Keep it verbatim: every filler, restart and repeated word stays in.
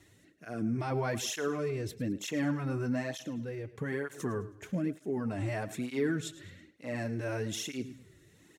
Uh, my wife Shirley has been chairman of the National Day of Prayer for twenty-four and a half years, and uh, she